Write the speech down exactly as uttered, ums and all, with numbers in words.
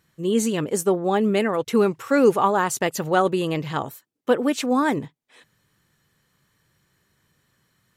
Magnesium is the one mineral to improve all aspects of well-being and health. But which one?